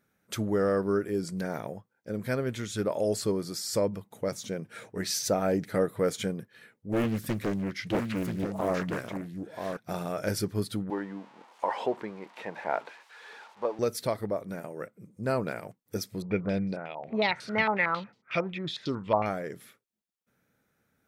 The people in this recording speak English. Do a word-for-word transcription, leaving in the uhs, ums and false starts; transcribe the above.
to wherever it is now. And I'm kind of interested also as a sub question or a sidecar question, where you think on your trajectory you, you are now, you are, uh, as opposed to where you are hoping it can head. But let's talk about now, right? now, now, as opposed to then now. Yes, now, now. How did you survive